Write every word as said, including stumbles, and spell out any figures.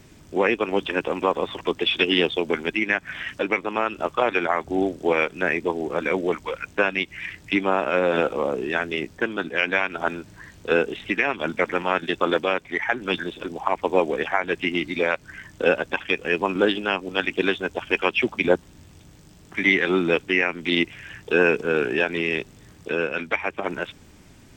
وأيضا وجهت أنظار السلطة التشريعية صوب المدينة. البرلمان أقال العقوب ونائبه الأول والثاني، فيما يعني تم الإعلان عن استلام البرلمان لطلبات لحل مجلس المحافظة وإحالته إلى التحقيق. أيضا لجنة هنالك لجنة تحقيقات شكلت للقيام ب يعني البحث عن